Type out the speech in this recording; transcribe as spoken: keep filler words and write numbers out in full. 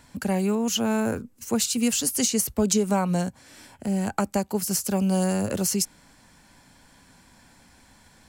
kraju, że właściwie wszyscy się spodziewamy ataków ze strony rosyjskiej.